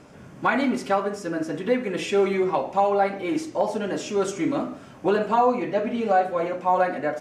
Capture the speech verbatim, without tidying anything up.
My name is Calvin Simmons, and today we're going to show you how Powerline Ace, also known as Sure Streamer, will empower your W D LiveWire Powerline adapter